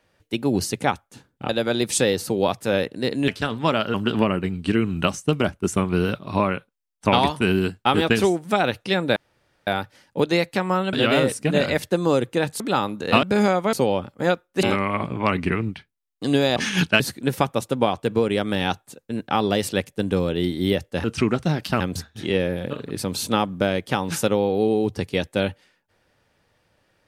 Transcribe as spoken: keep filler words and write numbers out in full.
Det är gosekatt. Ja. Det är väl i och för sig så att... Nu... Det kan vara, vara den grundaste berättelsen vi har tagit ja. i... Ja, men jag tror verkligen det. Och det kan man... Det, det, det. Efter mörkret ibland ja. behöver så. Men jag, det ja, vara grund. Nu, är, nu fattas det bara att det börjar med att alla i släkten dör i, i jätte... Jag tror att det här kan... Hemsk, eh, liksom snabb cancer och, och otäckheter.